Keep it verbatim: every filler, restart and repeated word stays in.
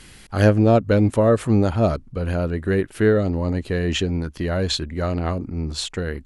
I have not been far from the hut, but had a great fear on one occasion that the ice had gone out in the strait.